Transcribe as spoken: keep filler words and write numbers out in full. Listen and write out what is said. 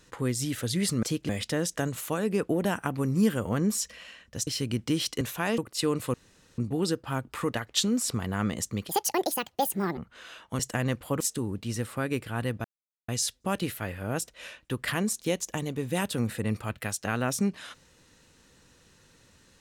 Poesie versüßen möchtest, dann folge oder abonniere uns. Das Gedicht in Fallproduktion von Bose Park Productions. Mein Name ist Miki Fitsch und ich sag bis morgen. Und ist eine Produktion, du diese Folge gerade bei bei Spotify hörst. Du kannst jetzt eine Bewertung für den Podcast dalassen.